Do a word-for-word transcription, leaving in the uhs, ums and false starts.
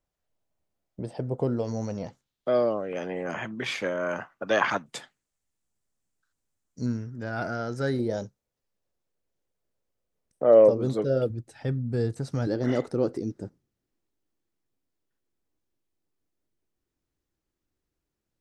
بتحب كله عموما يعني. اه يعني ما احبش آه، اضايق حد. امم ده آه، زي يعني. اه طب انت بالظبط. بتحب تسمع الاغاني اكتر وقت امتى؟